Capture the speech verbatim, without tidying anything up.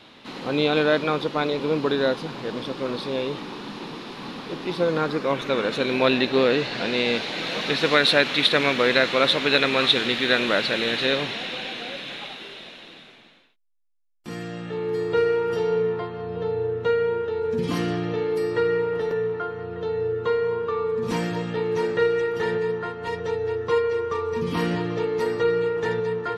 अनि अहिले right now चाहिँ पानी एकदमै बढिरहेको छ, हेर्न सक्नुहुन्छ यहीँ यति साह्रो नाजुक अवस्था भइरहेको छ अहिले मल्लीको है। अनि त्यस्तै पारा सायद टिस्टामा भइरहेको होला, सबैजना मान्छेहरू निक्लिरहनु भएको छ अहिले यहाँ चाहिँ हो।